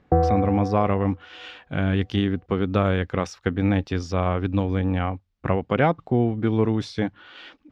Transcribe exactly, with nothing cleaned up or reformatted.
Олександром Азаровим, який відповідає якраз в кабінеті за відновлення правопорядку в Білорусі.